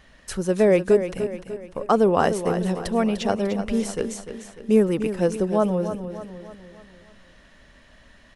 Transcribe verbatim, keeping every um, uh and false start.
This was a very good thing, for otherwise they would have torn each other in pieces, merely because the one was